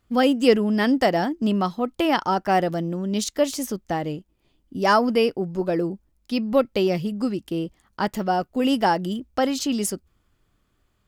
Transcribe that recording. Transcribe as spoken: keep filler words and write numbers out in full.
ವೈದ್ಯರು ನಂತರ ನಿಮ್ಮ ಹೊಟ್ಟೆಯ ಆಕಾರವನ್ನು ನಿಷ್ಕರ್ಷಿಸುತ್ತಾರೆ, ಯಾವುದೇ ಉಬ್ಬುಗಳು, ಕಿಬ್ಬೊಟ್ಟೆಯ ಹಿಗ್ಗುವಿಕೆ ಅಥವಾ ಕುಳಿಗಾಗಿ ಪರಿಶೀಲಿಸುತ್ತಾರೆ.